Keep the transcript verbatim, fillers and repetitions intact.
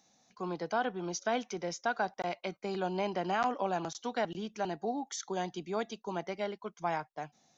Antibiootikumide tarbimist vältides tagate, et teil on nende näol olemas tugev liitlane puhuks, kui antibiootikume tegelikult vajate.